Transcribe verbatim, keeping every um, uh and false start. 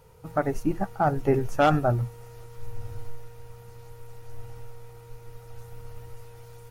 parecida al del sándalo.